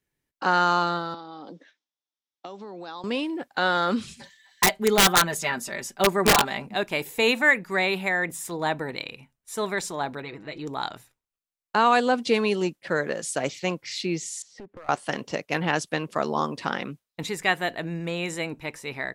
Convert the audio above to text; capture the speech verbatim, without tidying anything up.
Uh, overwhelming. Um, I, we love honest answers. Overwhelming. Yeah. Okay. Favorite gray-haired celebrity, silver celebrity that you love? Oh, I love Jamie Lee Curtis. I think she's super authentic and has been for a long time. And she's got that amazing pixie hair.